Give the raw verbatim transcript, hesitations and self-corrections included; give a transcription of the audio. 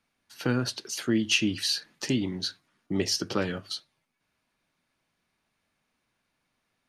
First three Chiefs teams miss the playoffs.